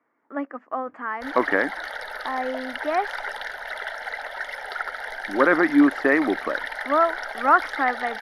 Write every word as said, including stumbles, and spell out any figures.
like, of all time. Okay. I guess... Whatever you say, we'll play. Well, Rockstar by